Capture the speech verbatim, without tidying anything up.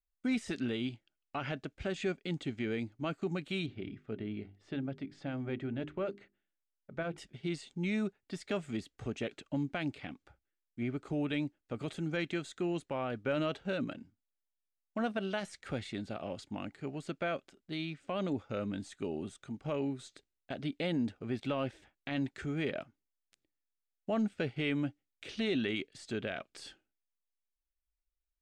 Recently, I had the pleasure of interviewing Michael McGeehee for the Cinematic Sound Radio Network about his new Discoveries project on Bandcamp, re-recording forgotten radio scores by Bernard Herrmann. One of the last questions I asked Michael was about the final Herrmann scores composed at the end of his life and career. One for him clearly stood out.